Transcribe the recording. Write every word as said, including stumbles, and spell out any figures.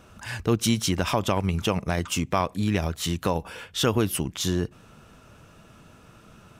都积极的号召民众来举报医疗机构、社会组织。